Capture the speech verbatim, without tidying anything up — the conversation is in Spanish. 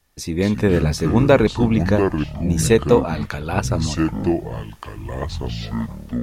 Presidente de la Segunda República, Niceto Alcalá Zamora.